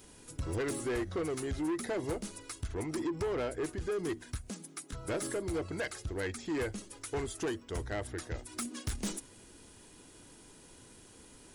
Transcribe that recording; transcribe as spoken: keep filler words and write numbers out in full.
to help their economies recover from the Ebola epidemic. That's coming up next right here on Straight Talk Africa.